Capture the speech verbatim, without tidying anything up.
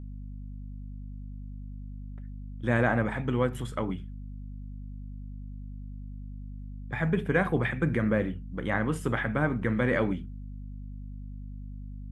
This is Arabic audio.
لا لا، انا بحب الوايت صوص قوي. بحب الفراخ وبحب الجمبري، ب- يعني بص بحبها بالجمبري قوي.